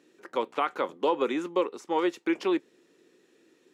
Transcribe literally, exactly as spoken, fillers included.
kao takav dobar izbor smo već pričali